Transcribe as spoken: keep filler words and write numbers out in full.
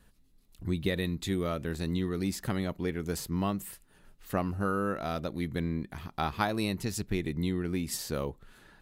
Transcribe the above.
We get into, uh, there's a new release coming up later this month from her uh, that we've been a highly anticipated new release. So